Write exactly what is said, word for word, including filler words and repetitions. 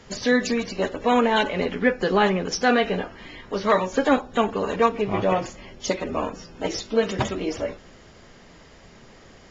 surgery to get the bone out, and it ripped the lining of the stomach, and it was horrible. So don't don't go there. Don't give your okay. dogs chicken bones. They splinter too easily.